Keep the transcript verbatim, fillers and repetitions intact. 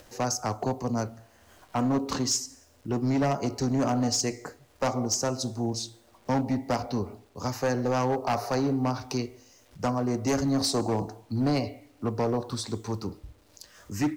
face à Copenhague. À notre triste, le Milan est tenu en échec par le Salzbourg, un but partout. Raphaël Leao a failli marquer dans les dernières secondes, mais le ballon touche le poteau.